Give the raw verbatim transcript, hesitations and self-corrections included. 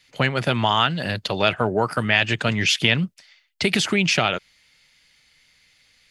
point with Iman uh, to let her work her magic on your skin. Take a screenshot of